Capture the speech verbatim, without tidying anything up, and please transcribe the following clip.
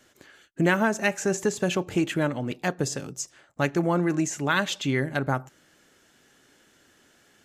who now has access to special Patreon-only episodes, like the one released last year at about